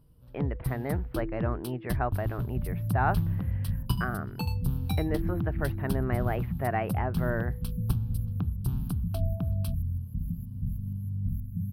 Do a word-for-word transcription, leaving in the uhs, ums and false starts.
independence. Like, I don't need your help. I don't need your stuff. Um, and this was the first time in my life that I ever